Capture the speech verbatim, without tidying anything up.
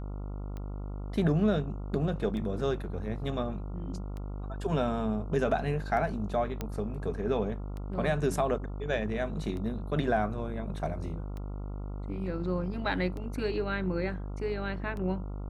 Thì đúng là đúng là kiểu bị bỏ rơi kiểu kiểu thế, nhưng mà ừ. nói chung là bây giờ bạn ấy khá là enjoy cái cuộc sống kiểu thế rồi ấy. Còn em từ sau đợt mới về thì em cũng chỉ có đi làm thôi, em cũng chả làm gì nữa. Thì hiểu rồi, nhưng bạn ấy cũng chưa yêu ai mới à? Chưa yêu ai khác đúng không?